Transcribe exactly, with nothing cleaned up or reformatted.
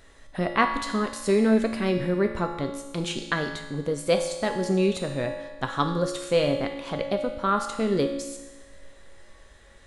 Her appetite soon overcame her repugnance, and she ate, with a zest that was new to her, the humblest fare that had ever passed her lips.